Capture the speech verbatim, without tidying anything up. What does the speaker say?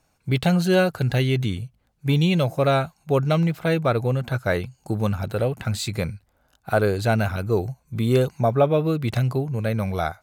बिथांजोआ खोन्थायो दि बिनि नखरा बदनामनिफ्राय बारग'नो थाखाय गुबुन हादोराव थांसिगोन आरो जानो हागौ बियो माब्लाबाबो बिथांखौ नुनाय नंला।